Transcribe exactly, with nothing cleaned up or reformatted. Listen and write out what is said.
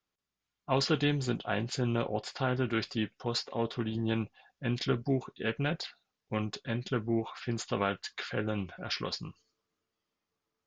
Außerdem sind einzelne Ortsteile durch die Postautolinien Entlebuch–Ebnet und Entlebuch–Finsterwald-Quellen erschlossen.